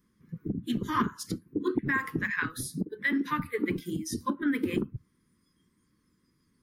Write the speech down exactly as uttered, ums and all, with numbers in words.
He paused, looked back at the house, but then pocketed the keys, opened the gate,